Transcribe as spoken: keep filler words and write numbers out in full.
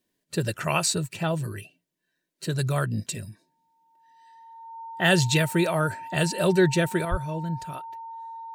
to the cross of Calvary, to the garden tomb. As Jeffrey R. as Elder Jeffrey R. Holden taught,